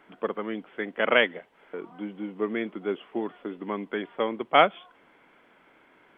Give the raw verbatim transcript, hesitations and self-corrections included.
departamento que se encarrega do desdobramento das forças de manutenção de paz.